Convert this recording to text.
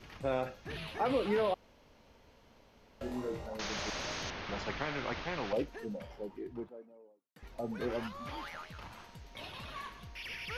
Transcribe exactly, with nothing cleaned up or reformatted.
Uh, I'm, you know. I kind of, I kind of like Finesse, like it, which I know, like, I'm, I'm